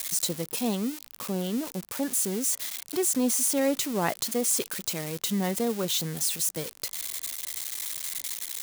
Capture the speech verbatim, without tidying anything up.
To the king, queen, or princes, it is necessary to write to their secretary to know their wish in this respect.